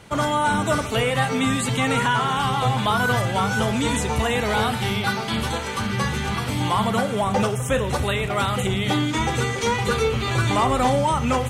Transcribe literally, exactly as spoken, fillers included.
No, I'm gonna play that music anyhow. Mama don't want no music played around here. Mama don't want no fiddle played around here. Mama don't want no